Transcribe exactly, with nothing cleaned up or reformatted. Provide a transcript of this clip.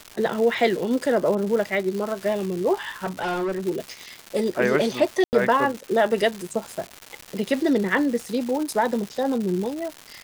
لا هو حلو، ممكن ابقى اوريهولك عادي المره الجايه لما نروح، هبقى اوريهولك ال- ال- هيوش الحته اللي زي الفل. بعد، لا بجد تحفه. ركبنا من عند ثري بولز بعد ما طلعنا من الميه،